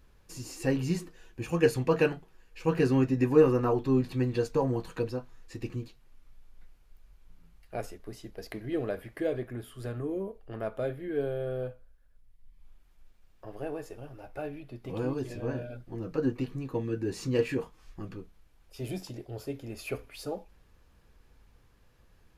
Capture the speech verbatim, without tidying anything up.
Si ça existe, mais je crois qu'elles sont pas canon. Je crois qu'elles ont été dévoilées dans un Naruto Ultimate Ninja Storm ou un truc comme ça, ces techniques. Ah, c'est possible, parce que lui, on l'a vu que avec le Susanoo, on n'a pas vu... euh, En vrai, ouais, c'est vrai, on n'a pas vu de Ouais, ouais, technique. c'est vrai. euh, On n'a pas de technique en mode signature, un peu. C'est juste, il est- on sait qu'il est surpuissant,